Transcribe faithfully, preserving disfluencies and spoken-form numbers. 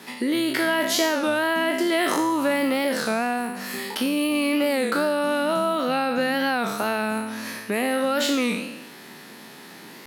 לקראת שבת לכו ונלכה, כי מקור הברכה מראש מ...